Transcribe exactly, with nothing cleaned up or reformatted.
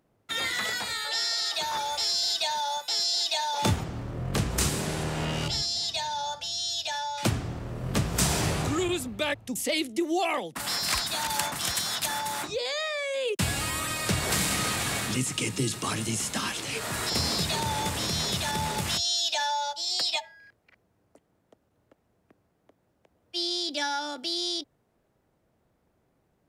Cruise back to save the world! Yay! Let's get this party started. Beedo, beedo.